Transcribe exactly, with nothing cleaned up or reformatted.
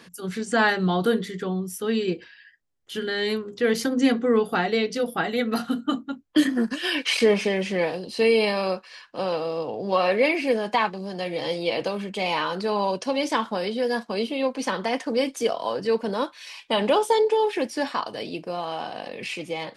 总是在矛盾之中，所以只能就是相见不如怀念，就怀念吧。是是是，所以呃，我认识的大部分的人也都是这样，就特别想回去，但回去又不想待特别久，就可能两周、三周是最好的一个时间。